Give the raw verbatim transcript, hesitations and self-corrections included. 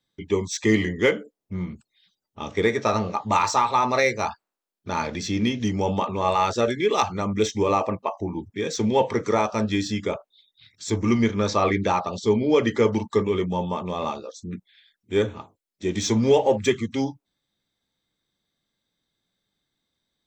downscaling kan. Hmm. Akhirnya kita basahlah mereka. Nah, di sini di Muhammad Nur Al-Azhar inilah enam belas dua puluh delapan empat puluh ya, semua pergerakan Jessica sebelum Mirna Salihin datang semua dikaburkan oleh Muhammad Nur Al-Azhar. Ya. Jadi semua objek itu